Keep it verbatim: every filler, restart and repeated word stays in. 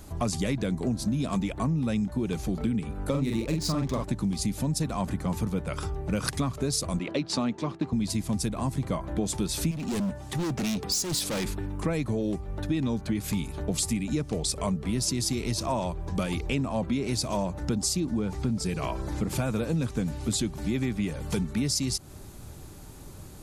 As jy dink ons nie aan die aanlyn kode voldoen nie, kan jy die Uitsaai Klagtekommissie van Suid-Afrika verwittig. Rig klagtes aan die Uitsaai Klagtekommissie van Suid-Afrika, posbus vier een twee drie ses vyf, Craig Hall twee nul twee vier of stuur die e-pos aan b c c s a by n a b s a punt co punt z a. Vir verdere inligting besoek w w w punt b c c